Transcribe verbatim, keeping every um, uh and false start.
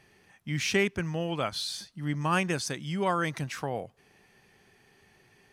You shape and mold us. You remind us that you are in control.